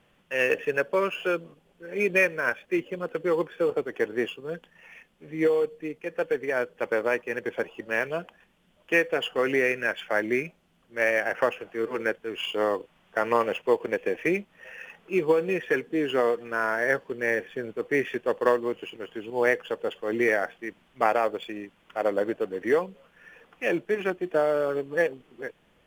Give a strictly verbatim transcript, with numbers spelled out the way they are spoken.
Ε, συνεπώς είναι ένα στοίχημα το οποίο εγώ πιστεύω θα το κερδίσουμε, διότι και τα παιδιά, τα παιδάκια είναι πειθαρχημένα και τα σχολεία είναι ασφαλή, με, εφόσον τηρούν τους ο, κανόνες που έχουν τεθεί. Οι γονείς ελπίζω να έχουν συνειδητοποιήσει το πρόβλημα του συνοστισμού έξω από τα σχολεία στην παράδοση παραλαβή των παιδιών και ελπίζω ότι τα, ε,